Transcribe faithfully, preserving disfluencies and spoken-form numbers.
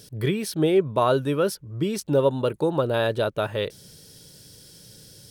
Greece में बाल दिवस बीस नवंबर को मनाया जाता है।